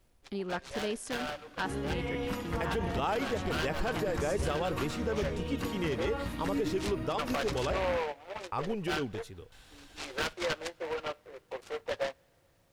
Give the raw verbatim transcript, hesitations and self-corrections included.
Any luck today, sir? Asked the major. একজন guide একটা দেখার জায়গায় যাওয়ার বেশি দামের টিকিট কিনে এনে আমাকে সেগুলোর দাম দিতে বলায় আগুন জ্বলে উঠেছিল।